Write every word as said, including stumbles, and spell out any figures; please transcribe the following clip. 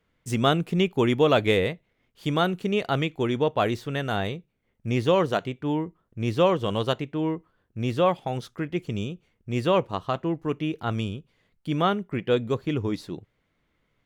যিমানখিনি কৰিব লাগে সিমানখিনি আমি কৰিব পাৰিছোনে নাই নিজৰ জাতিটোৰ নিজৰ জনজাতিটোৰ নিজৰ সংস্কৃতিখিনি নিজৰ ভাষাটোৰ প্ৰতি আমি কিমান কৃতজ্ঞশীল হৈছোঁ